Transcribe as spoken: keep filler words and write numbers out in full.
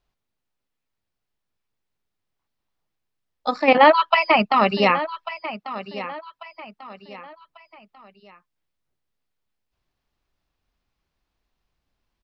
โอเคแล้วเราไปไหนต่อโอเคดีอะแล้วเราไปไหนต่อดีอะแล้วเราไปไหนต่อดีอะแล้วเราไปไหนต่อดีอะ